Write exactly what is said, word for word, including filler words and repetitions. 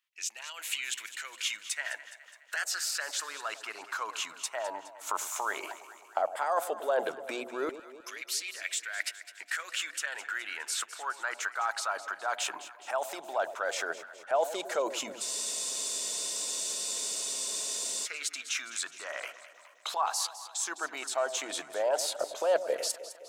is now infused with C O Q ten. That's essentially like getting C O Q ten for free. Our powerful blend of beetroot, grapeseed extract, and C O Q ten ingredients support nitric oxide production, healthy blood pressure, healthy C O Q tasty chews a day. Plus, Super Beets Hard Chews Advance are plant-based.